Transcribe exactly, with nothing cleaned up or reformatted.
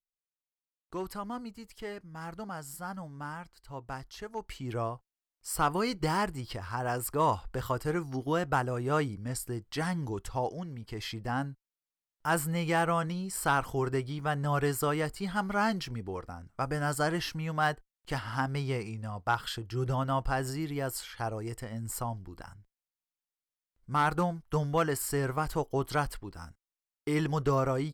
گوتاما میدید که مردم از زن و مرد تا بچه و پیرا سوای دردی که هر از گاه به خاطر وقوع بلایایی مثل جنگ و طاعون میکشیدن، از نگرانی، سرخوردگی و نارضایتی هم رنج میبردن و به نظرش میومد که همه اینا بخش جداناپذیری از شرایط انسان بودن. مردم دنبال ثروت و قدرت بودن. علم و دارایی